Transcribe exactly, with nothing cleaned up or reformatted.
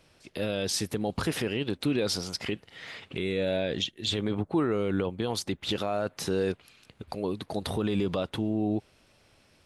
Euh, c'était mon préféré de tous les Assassin's Creed et euh, j- j'aimais beaucoup le- l'ambiance des pirates, euh, con- de contrôler les bateaux.